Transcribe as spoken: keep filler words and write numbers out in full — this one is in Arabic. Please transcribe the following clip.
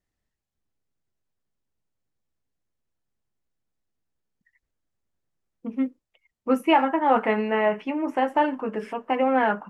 مهم. بصي عامة هو كان في مسلسل كنت اتفرجت عليه وانا